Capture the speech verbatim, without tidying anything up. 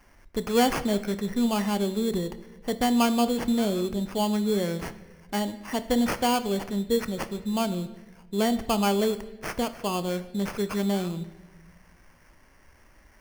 The dressmaker to whom I had alluded had been my mother's maid in former years, and had been established in business with money lent by my late stepfather, Mister Germain.